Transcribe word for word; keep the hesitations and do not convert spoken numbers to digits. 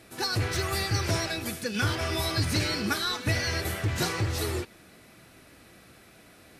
Got you in the morning with another one is in my bed.